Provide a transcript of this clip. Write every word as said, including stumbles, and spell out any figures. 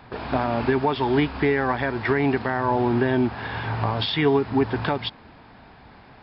Uh, there was a leak there. I had to drain the barrel and then uh, seal it with the tub.